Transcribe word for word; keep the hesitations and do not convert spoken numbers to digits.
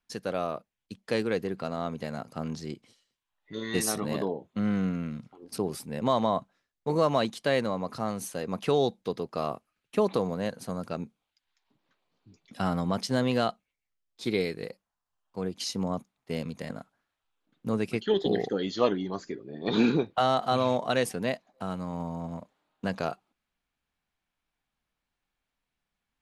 せたらいっかいぐらい出るかなみたいな感じへでえ、なするほね。ど。うん、なるほど。そうですね。まあまあ、僕はまあ行きたいのはまあ関西、まあ京都とか、京都もね、そのなんか、あの街並みが綺麗で、こう歴史もあってみたいなのでまあ結京都の人構、は意地悪言いますけどね。あ、あの、あれですよね。あのーなんか、